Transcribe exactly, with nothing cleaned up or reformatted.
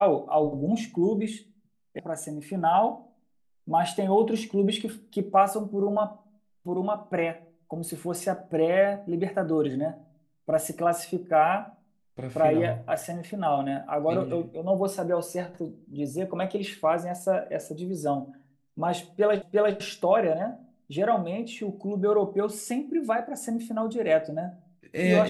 alguns clubes para a semifinal, mas tem outros clubes que, que passam por uma, por uma pré, como se fosse a pré-Libertadores, né? Para se classificar para ir à semifinal, né? Agora, eu, eu não vou saber ao certo dizer como é que eles fazem essa, essa divisão, mas pela, pela história, né? Geralmente o clube europeu sempre vai para a semifinal direto, né? É, eu acho